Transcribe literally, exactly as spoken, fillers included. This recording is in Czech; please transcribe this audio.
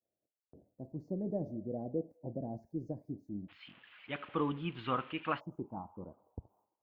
tak už se mi daří vyrábět obrázky zachycující, jak proudí vzorky klasifikátorem.